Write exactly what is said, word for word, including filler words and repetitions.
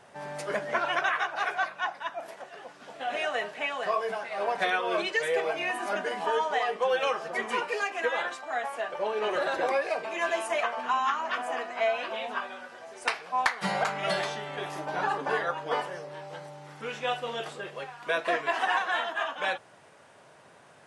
Palin, Palin. Palin, I want Palin. To he just Palin. Confuses I'm with the Palin. I've only known her for two You're weeks. Talking like an Come Irish on. Person. I've only known her for two weeks. You know they say ah instead of a. So Palin. Palin. She picks some guns from the airplane. Who's got the lipstick? Like Matt Damon. Matt.